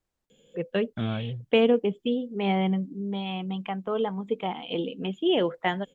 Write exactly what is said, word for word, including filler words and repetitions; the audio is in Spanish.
que estoy, Ay, pero que sí, me, me, me encantó la música, el- me sigue gustando